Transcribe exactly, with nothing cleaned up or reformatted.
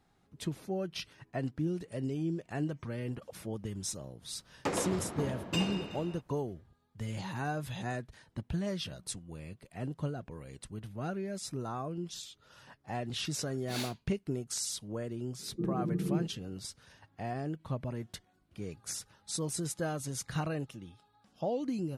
to forge and build a name and a brand for themselves. Since they have been on the go, they have had the pleasure to work and collaborate with various lounges and Shisanyama picnics, weddings, private functions, and corporate gigs. Soul Sisters is currently holding